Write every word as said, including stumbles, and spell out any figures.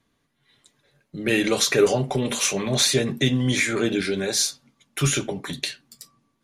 Mais lorsqu'elle rencontre son ancienne ennemie jurée de jeunesse, tout se complique.